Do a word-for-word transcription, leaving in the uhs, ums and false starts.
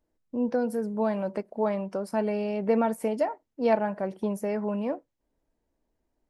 Entonces, bueno, te cuento, sale de Marsella y arranca el quince de junio.